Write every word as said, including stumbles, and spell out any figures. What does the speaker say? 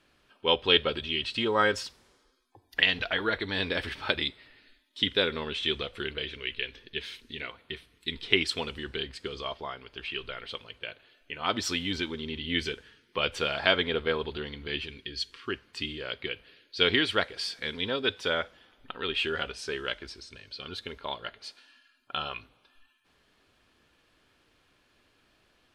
Well played by the G H T Alliance, and I recommend everybody keep that enormous shield up for Invasion Weekend, if, you know, if in case one of your bigs goes offline with their shield down or something like that. You know, obviously use it when you need to use it, but uh, having it available during Invasion is pretty uh, good. So here's Rekkus, and we know that, uh, I'm not really sure how to say Rekkus' name, so I'm just going to call it Rekkus. Um,